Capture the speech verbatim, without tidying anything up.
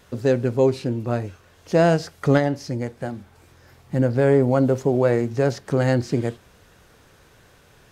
of their devotion by just glancing at them in a very wonderful way, just glancing at